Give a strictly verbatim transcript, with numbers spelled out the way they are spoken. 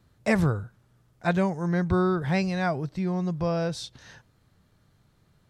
ever. I don't remember hanging out with you on the bus.